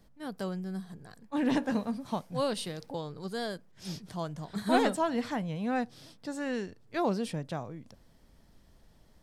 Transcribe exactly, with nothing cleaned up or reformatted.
没有，德文真的很难。我觉得德文好难，我有学过，我真的、嗯、头很痛。我也超级汗颜，因为就是因为我是学教育的，